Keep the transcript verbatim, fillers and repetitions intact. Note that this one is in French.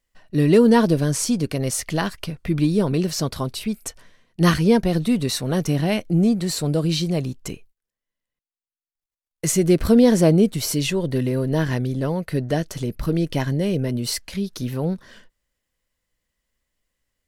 Le Léonard de Vinci de Kenneth Clark, publié en mille neuf cent trente-huit, n'a rien perdu de son intérêt ni de son originalité. C'est des premières années du séjour de Léonard à Milan que datent les premiers carnets et manuscrits qui vont,